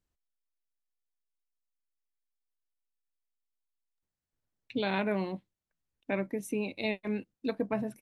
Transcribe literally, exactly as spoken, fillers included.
Claro, claro que sí. Em, lo que pasa es